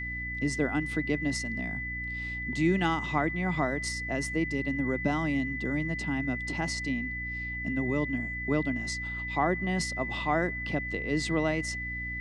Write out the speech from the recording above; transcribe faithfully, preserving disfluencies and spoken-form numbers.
Is there unforgiveness in there? Do not harden your hearts as they did in the rebellion during the time of testing in the wilderness. Hardness of heart kept the Israelites